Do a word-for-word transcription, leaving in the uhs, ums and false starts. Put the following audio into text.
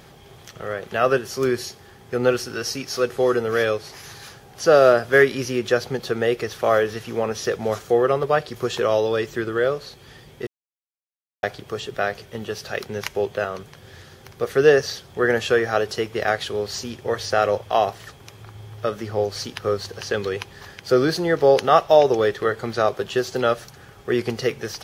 Alright, now that it's loose, you'll notice that the seat slid forward in the rails. It's a very easy adjustment to make as far as if you want to sit more forward on the bike, you push it all the way through the rails. If you back, you push it back and just tighten this bolt down. But for this, we're going to show you how to take the actual seat or saddle off of the whole seat post assembly. So loosen your bolt, not all the way to where it comes out, but just enough where you can take this